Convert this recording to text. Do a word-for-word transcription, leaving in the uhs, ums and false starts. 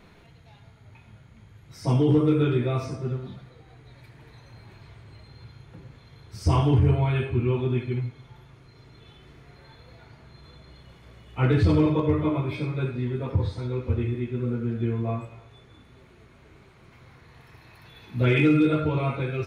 സമൂഹത്തിന്റെ വികാസത്തിനും സാമൂഹികമായ പുരോഗതിക്കും അടിച്ചമർത്തപ്പെട്ട മനുഷ്യരുടെ ജീവിത പ്രശ്നങ്ങൾ പരിഹരിക്കുന്നതിന് വേണ്ടിയുള്ള ദൈനംദിന പോരാട്ടങ്ങൾ